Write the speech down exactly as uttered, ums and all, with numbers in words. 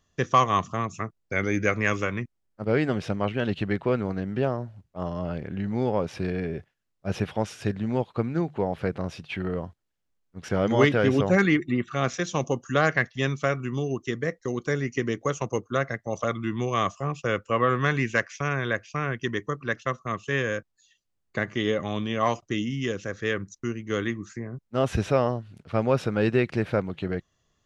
très fort en France, hein, dans les dernières années. Ah bah oui, non, mais ça marche bien, les Québécois, nous on aime bien, hein. Enfin, l'humour, c'est ah, c'est France, c'est de l'humour comme nous, quoi, en fait, hein, si tu veux, hein. Donc c'est vraiment Oui, puis intéressant. autant les, les Français sont populaires quand ils viennent faire de l'humour au Québec, qu'autant les Québécois sont populaires quand ils vont faire de l'humour en France. Euh, probablement les accents, l'accent québécois puis l'accent français, euh, quand que- on est hors pays, euh, ça fait un petit peu rigoler aussi, hein. Non, c'est ça, hein. Enfin, moi, ça m'a aidé avec les femmes au Québec.